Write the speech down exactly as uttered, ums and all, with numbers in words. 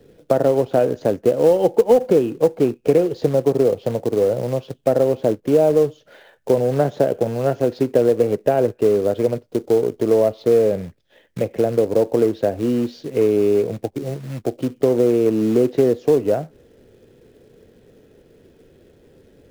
espárragos sal, salteados. Oh, ok, ok, creo, se me ocurrió, se me ocurrió, ¿eh? Unos espárragos salteados con una, con una salsita de vegetales que básicamente tú, tú lo haces mezclando brócolis, ajís, eh, un, poqu un poquito de leche de soya.